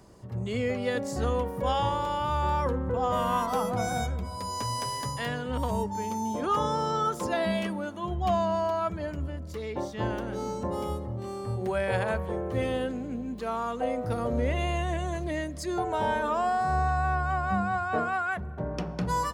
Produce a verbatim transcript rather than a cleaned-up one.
near yet so far apart, and hoping you'll say with a warm invitation, where have you been, darling? Come in into my heart.